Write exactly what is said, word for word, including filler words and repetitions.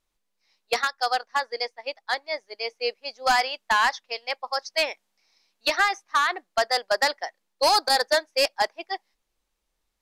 यहाँ कवर्धा जिले सहित अन्य जिले से भी जुआरी ताश खेलने पहुंचते हैं। यहाँ स्थान बदल बदल कर दो दर्जन से अधिक